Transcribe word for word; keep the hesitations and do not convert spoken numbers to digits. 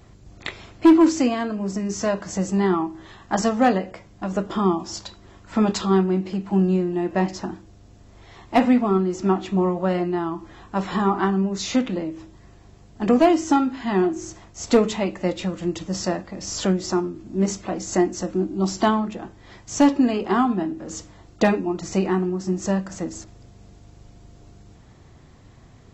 People see animals in circuses now as a relic of the past, from a time when people knew no better. Everyone is much more aware now of how animals should live, and although some parents still take their children to the circus through some misplaced sense of nostalgia, certainly our members don't want to see animals in circuses.